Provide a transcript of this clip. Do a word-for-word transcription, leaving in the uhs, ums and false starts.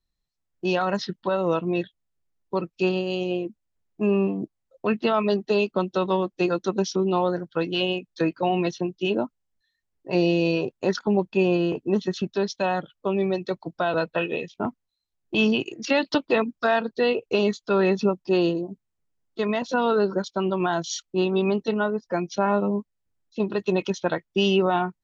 y ahora sí puedo dormir, porque mm, últimamente con todo, te digo, todo eso nuevo del proyecto y cómo me he sentido, eh, es como que necesito estar con mi mente ocupada tal vez, ¿no? Y cierto que en parte esto es lo que, que me ha estado desgastando más, que mi mente no ha descansado, siempre tiene que estar activa,